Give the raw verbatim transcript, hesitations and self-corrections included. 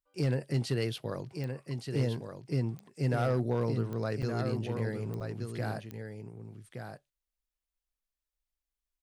in in today's world. In in today's in, world. In in, in our world in, of reliability engineering, reliability got, engineering, when we've got